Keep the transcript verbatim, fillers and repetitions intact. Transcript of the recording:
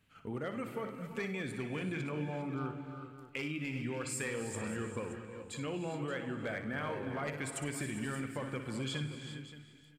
or whatever the fuck the thing is, the wind is no longer aiding your sails on your boat. It's no longer at your back. Now life is twisted and you're in a fucked up position.